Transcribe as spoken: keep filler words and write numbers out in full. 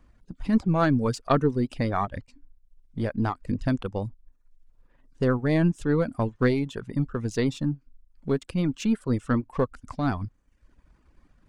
The pantomime was utterly chaotic, yet not contemptible. There ran through it a rage of improvisation, which came chiefly from Crook the Clown.